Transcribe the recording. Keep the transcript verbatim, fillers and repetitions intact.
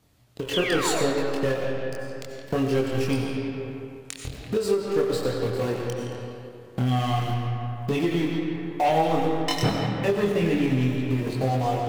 The turtle striped cat from Joke Machine. This is what Purple Strike looks like. Um, they give you all of everything that you need to do this whole model.